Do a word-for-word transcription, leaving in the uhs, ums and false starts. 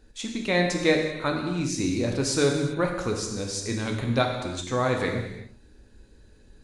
She began to get uneasy at a certain recklessness in her conductor's driving.